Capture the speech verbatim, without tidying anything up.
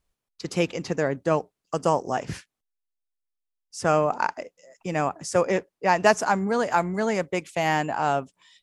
to take into their adult adult life. So, I, you know, so it, yeah, that's, I'm really, I'm really a big fan of